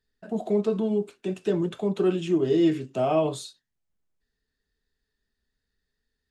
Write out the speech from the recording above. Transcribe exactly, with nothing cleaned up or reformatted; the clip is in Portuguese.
Por conta do que tem que ter muito controle de wave e tal.